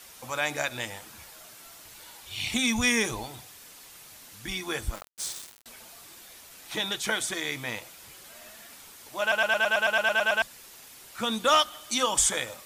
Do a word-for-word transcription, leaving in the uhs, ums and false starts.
but I ain't got none. He will be with us. Can the church say amen? Conduct yourself